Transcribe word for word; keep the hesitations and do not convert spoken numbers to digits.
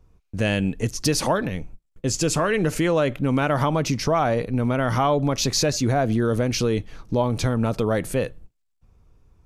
then it's disheartening. It's disheartening to feel like no matter how much you try, no matter how much success you have, you're eventually long-term not the right fit.